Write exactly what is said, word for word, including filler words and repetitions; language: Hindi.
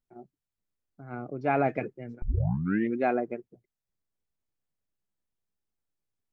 हाँ हाँ, उजाला करते हैं हम लोग, उजाला करते हैं।